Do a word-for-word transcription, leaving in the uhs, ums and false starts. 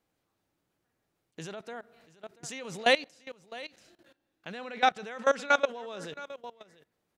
Is it up there? Is it up there? See, it was late. See, it was late. And then when I got to their version of it, what was it? What was it?